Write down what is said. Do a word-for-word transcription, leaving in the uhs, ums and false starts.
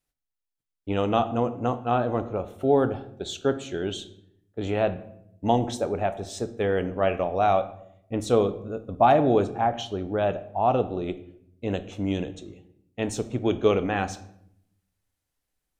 You know, not, no, not, not everyone could afford the scriptures because you had monks that would have to sit there and write it all out. And so the, the Bible was actually read audibly in a community. And so people would go to Mass